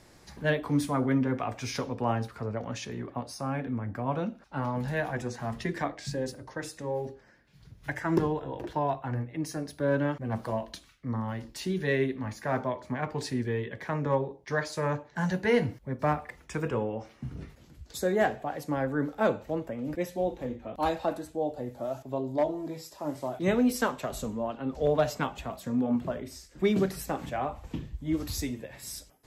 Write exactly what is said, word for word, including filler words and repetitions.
Then it comes to my window, but I've just shut the blinds because I don't want to show you outside in my garden. And on here, I just have two cactuses, a crystal, a candle, a little plot, and an incense burner. Then I've got my T V, my Skybox, my Apple T V, a candle, dresser, and a bin. We're back to the door. So yeah, that is my room. Oh, one thing, this wallpaper. I've had this wallpaper for the longest time. So like, you know when you Snapchat someone and all their Snapchats are in one place? If we were to Snapchat, you would see this.